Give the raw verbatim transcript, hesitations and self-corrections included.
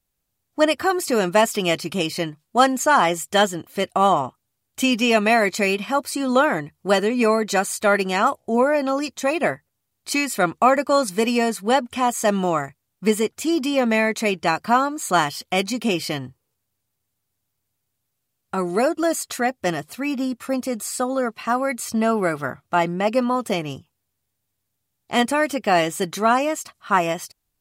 When it comes to investing education, one size doesn't fit all. T D Ameritrade helps you learn, whether you're just starting out or an elite trader. Choose from articles, videos, webcasts, and more. Visit tdameritrade.com slash education. A Roadless Trip in a three D printed solar-powered snow rover by Megan Multaney. Antarctica is the driest, highest,